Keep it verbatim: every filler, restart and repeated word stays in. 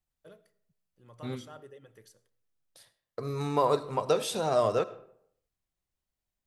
بالك المطعم مم. الشعبي دايما تكسب. ما قل- ما اقدرش ما اقدرش